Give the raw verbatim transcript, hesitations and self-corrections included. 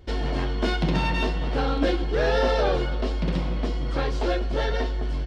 Coming through, Chrysler Plymouth.